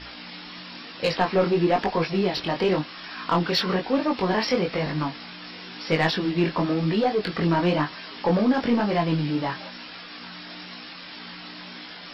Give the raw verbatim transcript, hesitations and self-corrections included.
Esta flor vivirá pocos días, Platero, aunque su recuerdo podrá ser eterno. Será su vivir como un día de tu primavera, como una primavera de mi vida.